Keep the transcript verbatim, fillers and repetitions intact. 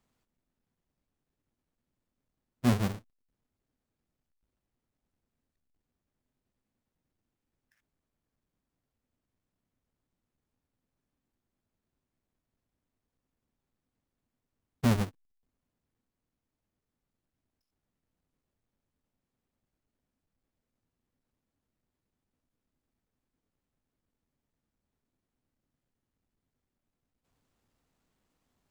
हुँ, हुँ। हुँ, हुँ।